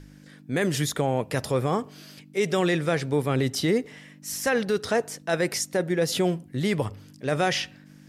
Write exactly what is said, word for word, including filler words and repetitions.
même jusqu'en quatre-vingts. Et dans l'élevage bovin laitier, salle de traite avec stabulation libre. La vache